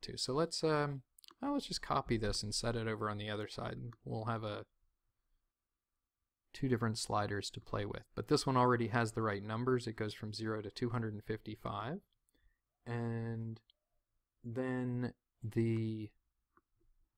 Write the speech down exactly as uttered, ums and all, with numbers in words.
to. So let's um, well, let's just copy this and set it over on the other side. And we'll have a two different sliders to play with. But this one already has the right numbers. It goes from zero to two hundred fifty-five. And then the